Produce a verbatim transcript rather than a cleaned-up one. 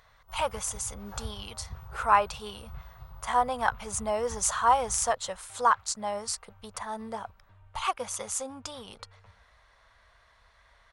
"Pegasus indeed," cried he, turning up his nose as high as such a flat nose could be turned up. "Pegasus indeed.